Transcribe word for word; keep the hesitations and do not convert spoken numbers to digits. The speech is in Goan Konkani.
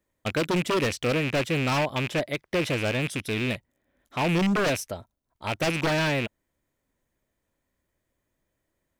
म्हाका तुमचे रॅस्टॉरंटाचें नांव आमच्या एकट्या शेजाऱ्यान सुचयल्लें. हांव मुंबय आसतां, आतांच गोंयां आयलां.